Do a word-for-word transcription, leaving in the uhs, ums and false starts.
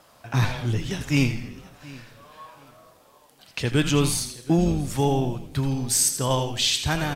اهل یقین که به جز او و دوست داشتن